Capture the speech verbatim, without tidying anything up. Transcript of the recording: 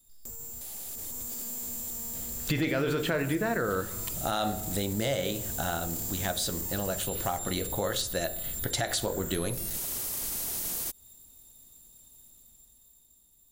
Do you think others will try to do that, or? Um, they may. Um, we have some intellectual property, of course, that protects what we're doing.